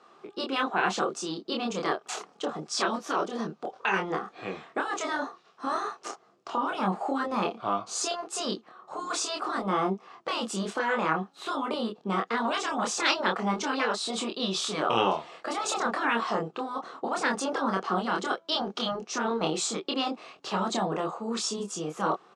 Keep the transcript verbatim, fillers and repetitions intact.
一边滑手机，一边觉得就很焦躁，就是很不安呐、啊。然后觉得啊，头有点昏哎、欸，啊、心悸、呼吸困难、背脊发凉、坐立难安，我就觉得我下一秒可能就要失去意识了。哦、可是现场客人很多，我不想惊动我的朋友，就硬盯装没事，一边调整我的呼吸节奏。